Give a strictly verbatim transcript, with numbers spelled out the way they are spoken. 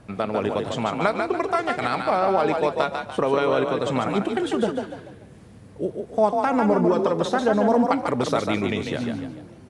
mantan wali kota Semarang. Nah, tentu bertanya kenapa wali kota Surabaya, wali kota Semarang itu kan sudah kota nomor dua terbesar dan nomor empat terbesar di Indonesia.